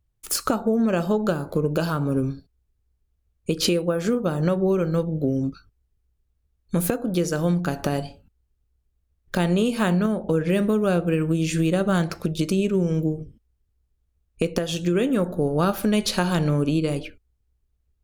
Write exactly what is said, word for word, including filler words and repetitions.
titukahuumuraho gakuruga aha murimo. Ekyebwa juba n'obworo n'obugumba. Mufe kugyezaho mu katare. Kaniihano orurembo rwabire rwijwire abantu kugira irungu. Etajujurwe nyoko wafuna ekihaha noriirayo.